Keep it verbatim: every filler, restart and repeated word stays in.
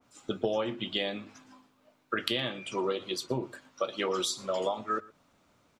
The boy began, began to read his book, but he was no longer